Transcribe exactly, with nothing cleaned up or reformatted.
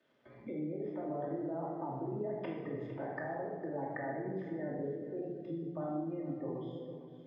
En esta barrida habría que destacar la carencia de equipamientos.